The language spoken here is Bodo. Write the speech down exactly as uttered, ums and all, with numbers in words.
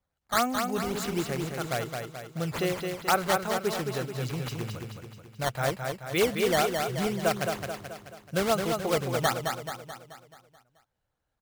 आं गुदि सिबिथायनि थाखाय मोनसे आरजाथाव बेसेनजों मिजिंथिदोंमोन, नाथाय बे बिलआ दिन जाखादों। नों आंखौ थगायदों नामा?